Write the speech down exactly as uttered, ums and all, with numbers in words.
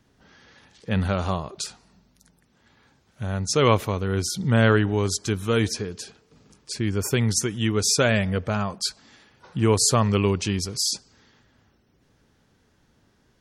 in her heart. And so, our Father, as Mary was devoted to the things that you were saying about your Son, the Lord Jesus,